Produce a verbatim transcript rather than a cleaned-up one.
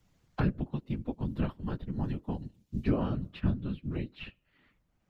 Al poco tiempo contrajo matrimonio con Joan Chandos Bridge